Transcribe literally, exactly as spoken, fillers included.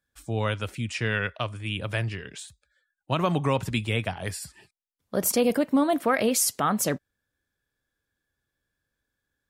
for the future of the Avengers. One of them will grow up to be gay guys. Let's take a quick moment for a sponsor.